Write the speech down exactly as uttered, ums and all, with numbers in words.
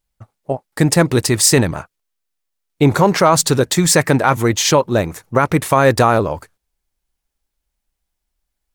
or contemplative cinema. In contrast to the two-second average shot length, rapid-fire dialogue